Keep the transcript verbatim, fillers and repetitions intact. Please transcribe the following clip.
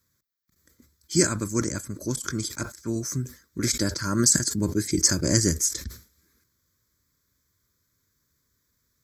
Hier aber wurde er vom Großkönig abberufen und durch Datames als Oberbefehlshaber ersetzt.